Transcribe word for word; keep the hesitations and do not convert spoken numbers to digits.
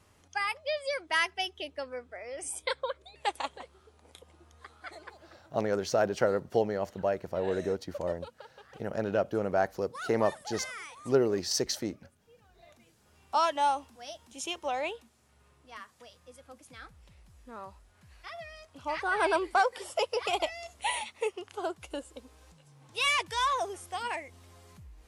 Practice your back bend kickover first. On the other side to try to pull me off the bike if I were to go too far, and you know, ended up doing a backflip. Came up just literally six feet. Oh no! Wait, do you see it blurry? Yeah. Wait, is it focused now? No. Catherine, hold Catherine, on, I'm focusing Catherine. it. I'm focusing. Yeah, go start.